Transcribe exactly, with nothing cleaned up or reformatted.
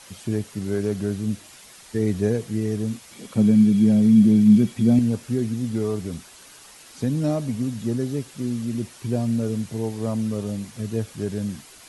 Sürekli böyle gözüm şeyde bir yerin kalemde bir ayın gözünde plan yapıyor gibi gördüm. Senin abi gibi gelecekle ilgili planların, programların, hedeflerin,